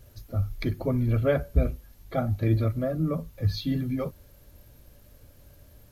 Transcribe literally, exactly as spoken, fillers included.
che con il rapper canta il ritornello è Silvio